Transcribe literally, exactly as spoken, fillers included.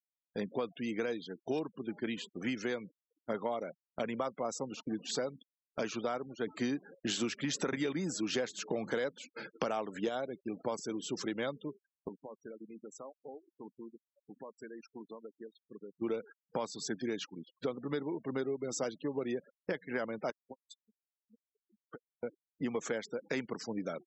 enquanto Igreja, corpo de Cristo, vivendo, agora animado pela ação do Espírito Santo, ajudarmos a que Jesus Cristo realize os gestos concretos para aliviar aquilo que pode ser o sofrimento, o que pode ser a limitação ou, sobretudo, o que pode ser a exclusão daqueles que, porventura, possam sentir excluídos. Portanto, a primeira, a primeira mensagem que eu daria é que realmente há e uma festa em profundidade.